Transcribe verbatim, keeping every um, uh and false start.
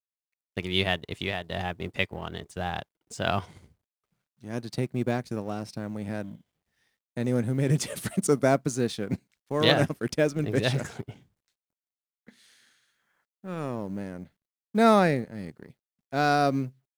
Like if you had if you had to have me pick one, it's that. So you had to take me back to the last time we had anyone who made a difference at that position. Pour yeah, one out for Desmond exactly. Bishop. Oh man, no, I I agree. Um,